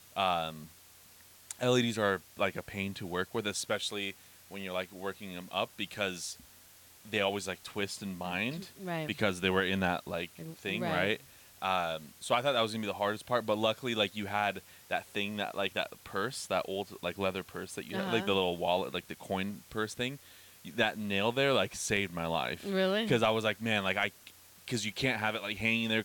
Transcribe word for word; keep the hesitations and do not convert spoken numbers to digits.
Um, L E Ds are like a pain to work with, especially when you're like working them up, because they always like twist and bind, right? Because they were in that like thing, right? right? Um, so I thought that was gonna be the hardest part, but luckily, like you had that thing that like that purse, that old like leather purse that you uh-huh. had, like the little wallet, like the coin purse thing. That nail there like saved my life. Really? Because I was like, man, like I, because you can't have it like hanging there